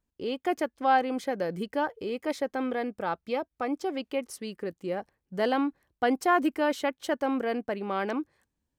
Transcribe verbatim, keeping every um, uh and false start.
एकचत्वारिंशदधिक एकशतं रन् प्राप्य पञ्च विकेट् स्वीकृत्य दलं पञ्चाधिक षट्शतं रन् परिमाणं